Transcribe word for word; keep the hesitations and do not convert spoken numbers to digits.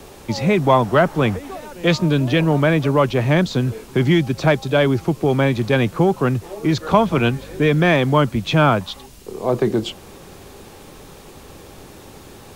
his head while grappling. Essendon General Manager Roger Hampson, who viewed the tape today with Football Manager Danny Corcoran, is confident their man won't be charged. I think it's